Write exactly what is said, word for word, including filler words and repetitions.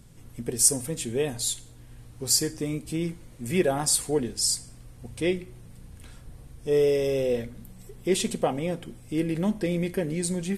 impressão frente e verso, você tem que virar as folhas, ok? É, este equipamento ele não tem mecanismo de